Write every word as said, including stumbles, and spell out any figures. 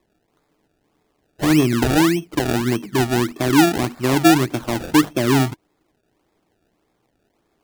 تاننباوم که از بزرگترین افراد متخصص در این